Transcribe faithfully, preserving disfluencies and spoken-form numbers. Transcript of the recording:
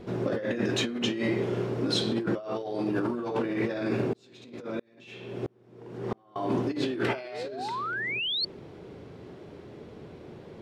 like I did the two G. This would be your bevel and your root opening again, sixteenth of an inch. Um, these are your passes.